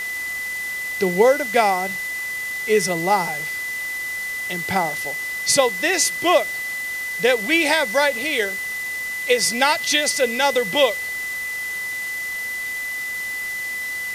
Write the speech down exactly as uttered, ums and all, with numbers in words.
The Word of God is alive and powerful. So this book that we have right here is not just another book.